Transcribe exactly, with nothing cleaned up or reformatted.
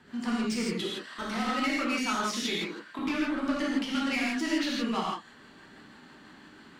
വിച്ഛേദിച്ചു. അധ്യാപകനെ police arrest ചെയ്തു. കുട്ടിയുടെ കുടുംബത്തിന് മുഖ്യമന്ത്രി അഞ്ചു ലക്ഷം രൂപ